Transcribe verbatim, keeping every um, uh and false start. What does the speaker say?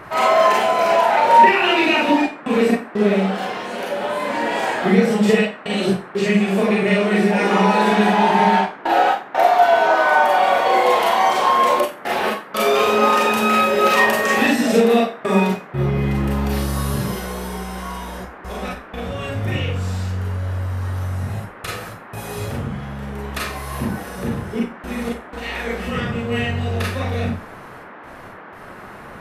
Now we got the way. We get some shit. Changing fucking calories and alcohol in this motherfucker. This is a love song. One bitch. You average crime, you ran, motherfucker.